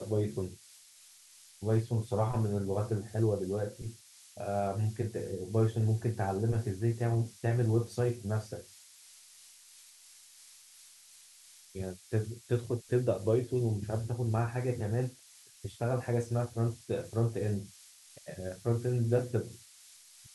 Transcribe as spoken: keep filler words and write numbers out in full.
بايثون. بايثون الصراحة من اللغات الحلوة دلوقتي. آه ممكن ت... بايثون ممكن تعلمك ازاي تعمل تعمل ويب سايت بنفسك. يعني تد- تدخل تبدأ بايثون ومش عارف تاخد معاها حاجة كمان، تشتغل حاجة اسمها فرونت فرونت اند. فرونت اند ده